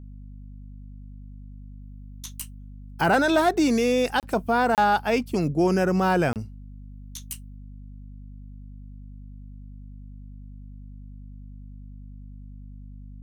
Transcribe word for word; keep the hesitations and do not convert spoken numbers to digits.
A ranar Lahadi ne aka fara aikin gonar Malam.